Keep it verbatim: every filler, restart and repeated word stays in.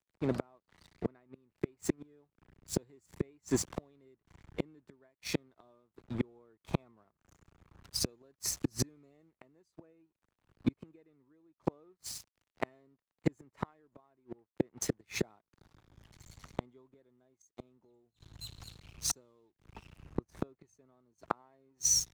talking about when I mean facing you. So his face is pointed in the direction of your camera. So let's zoom in, and this way you can get in really close, and his entire body will fit into the shot, and you'll get a nice angle. So let's focus in on his eyes.